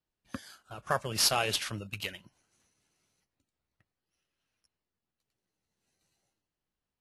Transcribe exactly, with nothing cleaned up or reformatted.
uh, properly sized from the beginning.